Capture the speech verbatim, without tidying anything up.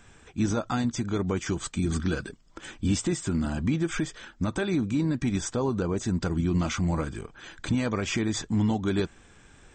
и за антигорбачевские взгляды. Естественно, обидевшись, Наталья Евгеньевна перестала давать интервью нашему радио. К ней обращались много лет